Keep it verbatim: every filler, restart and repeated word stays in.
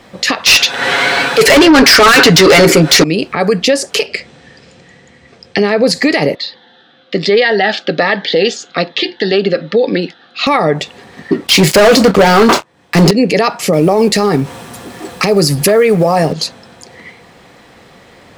touched. If anyone tried to do anything to me, I would just kick. And I was good at it. The day I left the bad place, I kicked the lady that bought me hard. She fell to the ground and didn't get up for a long time. I was very wild.